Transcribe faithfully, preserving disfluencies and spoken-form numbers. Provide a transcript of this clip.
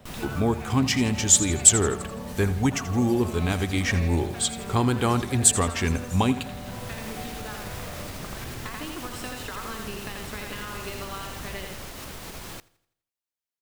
More conscientiously observed than which rule of the navigation rules? Commandant Instruction, Mike.